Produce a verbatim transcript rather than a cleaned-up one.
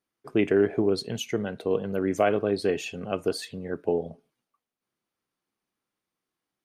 leader who was instrumental in the revitalization of the Senior Bowl.